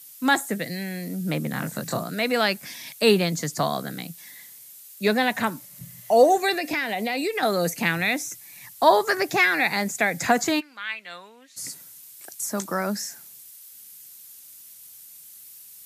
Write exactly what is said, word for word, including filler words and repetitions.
Must have been, maybe not a foot taller. Maybe like eight inches taller than me. You're going to come over the counter. Now, you know those counters. Over the counter and start touching my nose. That's so gross.